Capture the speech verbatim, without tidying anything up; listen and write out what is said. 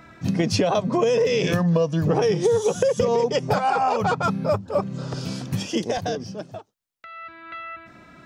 Good job, Quinny. Your mother was right here, so proud. Yes.